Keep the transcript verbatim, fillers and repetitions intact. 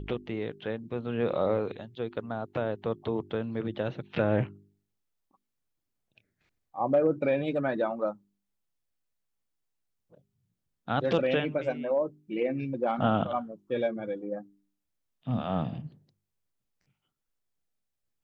होती है ट्रेन पे। तुझे एंजॉय करना आता है तो तू ट्रेन में भी जा सकता है। हाँ भाई, वो ट्रेन ही का मैं जाऊंगा। हाँ मुझे तो ट्रेन ही ट्रेन भी। पसंद है, वो प्लेन में जाना थोड़ा हाँ। मुश्किल है मेरे लिए। हाँ